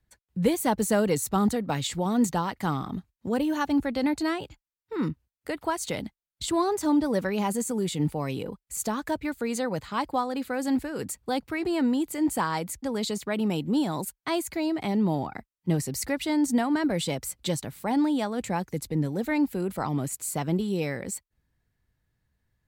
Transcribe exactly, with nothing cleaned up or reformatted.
This episode is sponsored by Schwans dot com. What are you having for dinner tonight? Hmm, good question. Schwans Home Delivery has a solution for you. Stock up your freezer with high-quality frozen foods like premium meats and sides, delicious ready-made meals, ice cream, and more. No subscriptions, no memberships, just a friendly yellow truck that's been delivering food for almost seventy years.